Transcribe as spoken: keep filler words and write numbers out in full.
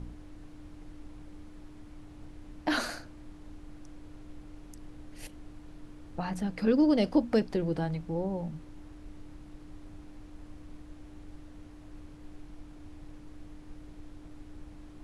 맞아. 결국은 에코백 들고 다니고.